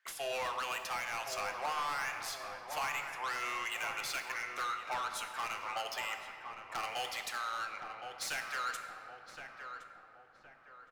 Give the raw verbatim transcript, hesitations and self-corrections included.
four really tight outside lines, fighting through, you know, the second and third parts of kind of a multi, kind of multi-turn sectors.